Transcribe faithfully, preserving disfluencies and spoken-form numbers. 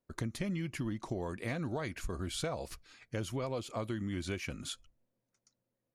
continued to record and write for herself as well as other musicians.